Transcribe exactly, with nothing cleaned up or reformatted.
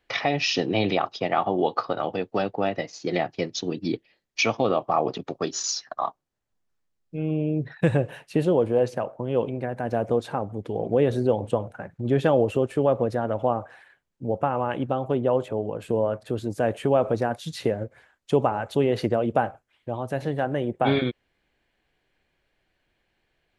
开始那两天，然后我可能会乖乖的写两天作业，之后的话我就不会写了。嗯，其实我觉得小朋友应该大家都差不多，我也是这种状态。你就像我说去外婆家的话，我爸妈一般会要求我说，就是在去外婆家之前就把作业写掉一半，然后再剩下那一半。嗯